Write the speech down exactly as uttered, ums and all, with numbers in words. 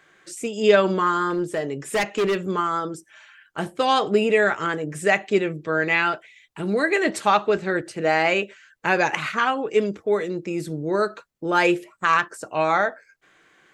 C E O moms and executive moms, a thought leader on executive burnout. And we're going to talk with her today about how important these work-life hacks are